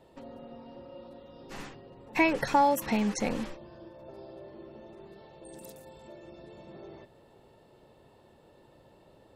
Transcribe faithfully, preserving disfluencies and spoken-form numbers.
Paint Carl's painting.